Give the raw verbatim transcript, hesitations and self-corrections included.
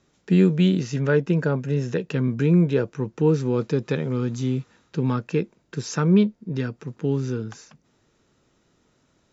P U B is inviting companies that can bring their proposed water technology to market to submit their proposals